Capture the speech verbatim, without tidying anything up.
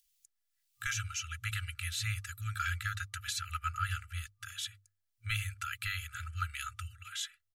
Kysymys oli pikemminkin siitä, kuinka hän käytettävissä olevan ajan viettäisi, mihin tai keihin hän voimiaan tuulaisi.